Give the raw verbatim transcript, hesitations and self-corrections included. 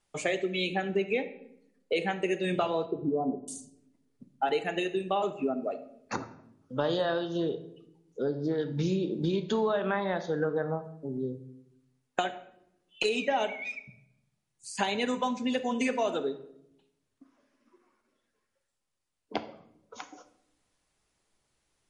বসাই তুমি এখান থেকে এখান থেকে তুমি পাবা হচ্ছে ভি ওয়ান এক্স, আর এখান থেকে তুমি পাবা ভি ওয়ান ওয়াই। ভাইয়া ওই যে ওই যে V V two Y minus হলো কেন? কারণ এইটার সাইনের উপাংশ নিলে কোন দিকে পাওয়া যাবে?